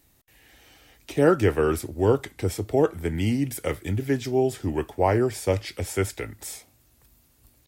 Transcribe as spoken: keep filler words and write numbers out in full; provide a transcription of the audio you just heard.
Caregivers work to support the needs of individuals who require such assistance.